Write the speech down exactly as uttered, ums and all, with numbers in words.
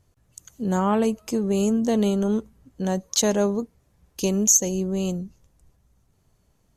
நாளைக்கு வேந்தனெனும் நச்சரவுக் கென்செய்வேன்?